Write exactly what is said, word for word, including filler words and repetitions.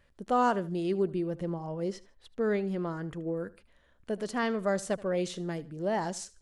The thought of me would be with him always, spurring him on to work, that the time of our separation might be less,